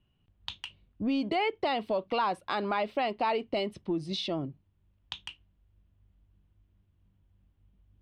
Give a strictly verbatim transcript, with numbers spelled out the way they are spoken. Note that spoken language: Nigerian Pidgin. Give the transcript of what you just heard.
we dey ten for class and my friend carry ten th position.